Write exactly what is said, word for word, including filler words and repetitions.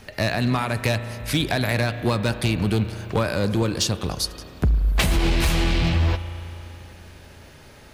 المعركة في العراق وباقي مدن ودول الشرق الأوسط.